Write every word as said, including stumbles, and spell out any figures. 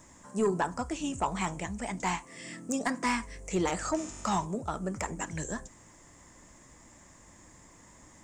Dù bạn có cái hy vọng hàn gắn với anh ta, nhưng anh ta thì lại không còn muốn ở bên cạnh bạn nữa.